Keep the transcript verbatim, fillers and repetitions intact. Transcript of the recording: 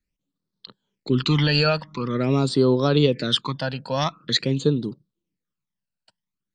Kultur Leioak programazio ugari eta askotarikoa eskaintzen du.